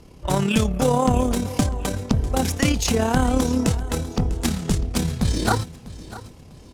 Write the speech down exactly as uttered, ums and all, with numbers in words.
Он любовь повстречал, но